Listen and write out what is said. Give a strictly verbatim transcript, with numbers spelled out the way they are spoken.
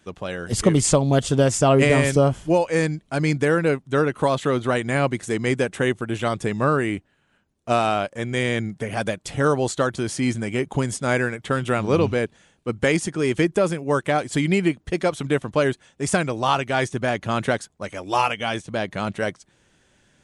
the player. It's going to be so much of that salary dump stuff. Well, and I mean they're in a they're at a crossroads right now because they made that trade for DeJounte Murray, uh, and then they had that terrible start to the season. They get Quinn Snyder, and it turns around mm-hmm. a little bit. But basically, if it doesn't work out, so you need to pick up some different players. They signed a lot of guys to bad contracts, like a lot of guys to bad contracts.